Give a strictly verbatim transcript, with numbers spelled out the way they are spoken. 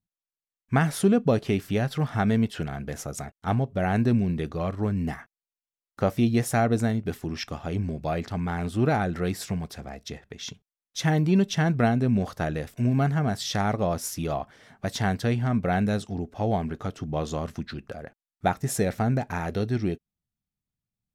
محصول با کیفیت رو همه میتونن بسازن، اما برند موندگار رو نه. کافیه یه سر بزنید به فروشگاه‌های موبایل تا منظور الرئیس رو متوجه بشین. چندین و چند برند مختلف، عموماً هم از شرق آسیا و چندتایی هم برند از اروپا و آمریکا تو بازار وجود داره. وقتی صرفاً به اعداد روی